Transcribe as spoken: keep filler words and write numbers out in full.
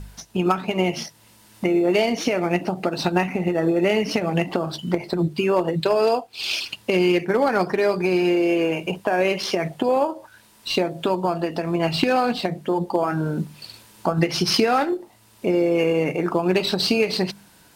imágenes de violencia, con estos personajes de la violencia, con estos destructivos de todo. Eh, pero bueno, creo que esta vez se actuó, se actuó con determinación, se actuó con, con decisión. Eh, el Congreso sigue